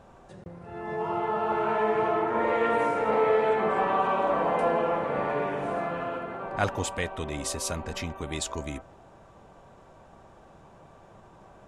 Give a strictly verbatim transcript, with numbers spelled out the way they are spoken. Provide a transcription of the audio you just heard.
Al cospetto dei sessantacinque vescovi